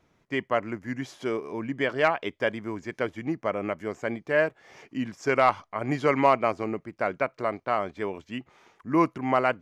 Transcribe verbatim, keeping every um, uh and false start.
par le virus au Libéria est arrivé aux États-Unis par un avion sanitaire. Il sera en isolement dans un hôpital d'Atlanta en Géorgie. L'autre malade